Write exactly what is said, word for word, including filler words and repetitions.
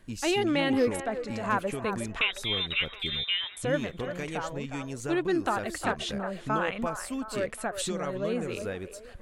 Are you a man who expected to have his things packed? Servant would have been thought exceptionally fine or exceptionally lazy.